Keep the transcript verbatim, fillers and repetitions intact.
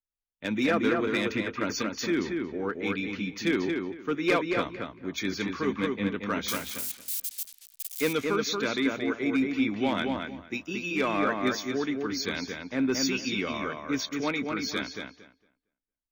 and the other with antidepressant two, or A D P two, for the outcome, which is improvement in depression. In the first study for A D P one, the E E R is forty percent and the C E R is twenty percent.